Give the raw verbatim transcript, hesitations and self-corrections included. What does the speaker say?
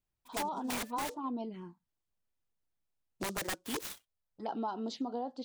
يعني اه انا ما بعرف اعملها. ما جربتيش؟ لا، ما مش ما جربتش،